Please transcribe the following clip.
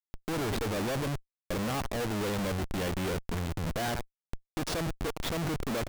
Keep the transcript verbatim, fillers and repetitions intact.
Twitter says, I love them, but I'm not all the way in love with the idea of bringing them back. It's some, some good production